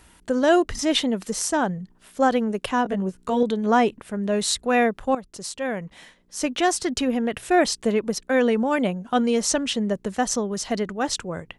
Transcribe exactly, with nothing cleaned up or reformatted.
The low position of the sun, flooding the cabin with golden light from those square ports astern, suggested to him at first that it was early morning, on the assumption that the vessel was headed westward.